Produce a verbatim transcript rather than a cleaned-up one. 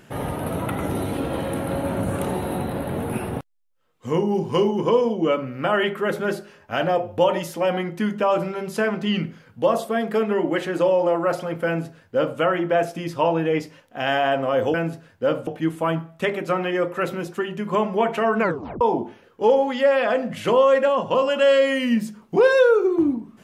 Ho, ho, ho, a Merry Christmas and a body slamming two thousand seventeen. Boss Van Kunder wishes all our wrestling fans the very best these holidays, and I hope, that hope you find tickets under your Christmas tree to come watch our show. Oh yeah, enjoy the holidays! Woo!